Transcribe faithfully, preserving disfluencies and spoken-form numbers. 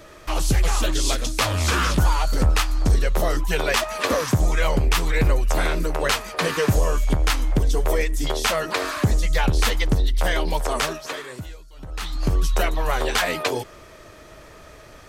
Shake it, shake it like a salt shaker. Pop it till you percolate. First booty on duty, no time to wait. Make it work with your wet t-shirt. Bitch, you gotta shake it till your calf muscle hurt. Say the heels on your feet, the strap around your ankle.